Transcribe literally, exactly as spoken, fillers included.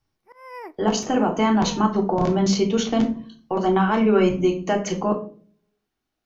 Laster batean asmatuko omen zituzten ordenagailuei diktatzeko.